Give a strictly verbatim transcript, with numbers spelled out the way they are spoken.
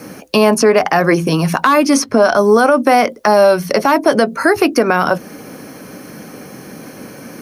answer to everything. If I just put a little bit of, if I put the perfect amount of